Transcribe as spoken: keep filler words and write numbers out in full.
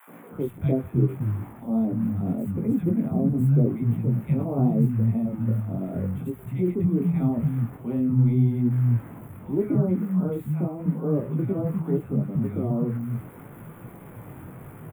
perspective on uh, things from elements that we can analyze and uh, just take into account when we look at our, our sound, or look at our curriculum, look at our